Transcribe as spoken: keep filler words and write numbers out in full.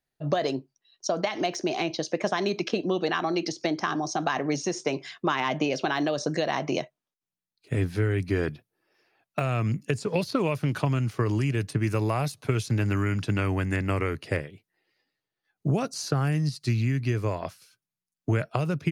budding. So that makes me anxious because I need to keep moving. I don't need to spend time on somebody resisting my ideas when I know it's a good idea. Okay, very good. Um, it's also often common for a leader to be the last person in the room to know when they're not okay. What signs do you give off where other people